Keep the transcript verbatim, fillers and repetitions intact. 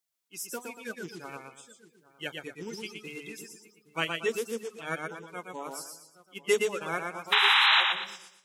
estão enferrujados, e a ferrugem deles vai desfrutar contra vós e devorar as